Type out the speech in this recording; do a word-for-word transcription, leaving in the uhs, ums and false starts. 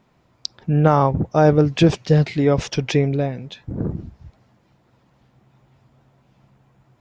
Now I will drift gently off to dreamland.